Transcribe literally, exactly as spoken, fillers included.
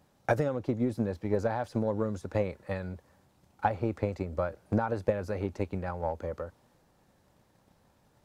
I think I'm going to keep using this because I have some more rooms to paint, and I hate painting, but not as bad as I hate taking down wallpaper.